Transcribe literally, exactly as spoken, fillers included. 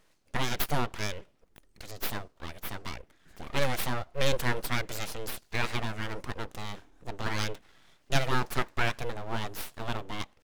but it's still a pain, because it's so, like, it's so big. Yeah. Anyway, so me and Tom tried positions, and I head over and I'm putting up the, the blind, get it all tucked back into the woods a little bit,